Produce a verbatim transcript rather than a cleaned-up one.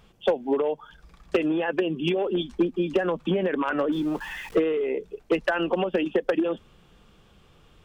sobró, tenía, vendió y, y, y ya no tiene, hermano. Y eh, están, ¿cómo se dice? Periodos